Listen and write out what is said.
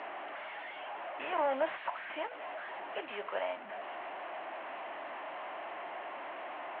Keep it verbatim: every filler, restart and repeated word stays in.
Yiwen ur testeqsim i d-yegran.